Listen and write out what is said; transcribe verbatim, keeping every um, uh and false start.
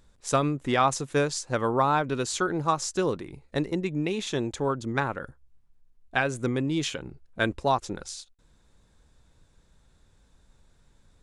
Some theosophists have arrived at a certain hostility and indignation towards matter, as the Manichean and Platonists.